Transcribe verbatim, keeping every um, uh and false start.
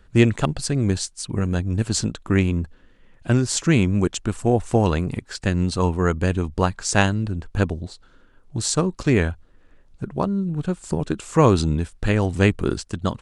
The encompassing mists were a magnificent green, and the stream, which before falling extends over a bed of black sand and pebbles, was so clear that one would have thought it frozen if pale vapours did not